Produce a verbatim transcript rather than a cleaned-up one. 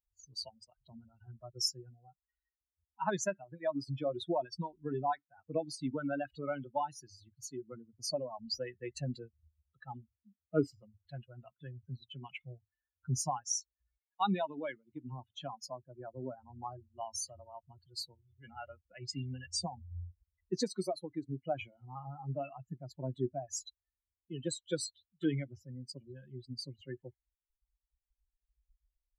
the songs like Domino, Home by the Sea and all that. Having said that, I think the others enjoyed as well. It's not really like that. But obviously, when they're left to their own devices, as you can see really with the solo albums, they, they tend to become, both of them tend to end up doing things which are much more concise. I'm the other way, really. Given half a chance, I'll go the other way. And on my last solo album, I did a sort of, you know, I had an eighteen-minute song. It's just because that's what gives me pleasure, and I, and I think that's what I do best. You know, just, just doing everything and sort of uh, using sort of three, four